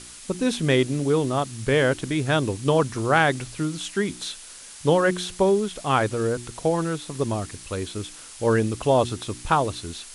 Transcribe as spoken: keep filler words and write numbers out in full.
But this maiden will not bear to be handled, nor dragged through the streets, nor exposed either at the corners of the marketplaces or in the closets of palaces.